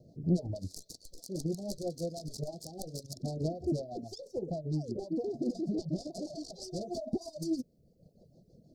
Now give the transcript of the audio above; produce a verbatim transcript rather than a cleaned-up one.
human. So you might as well go down to Black Island and call that uh,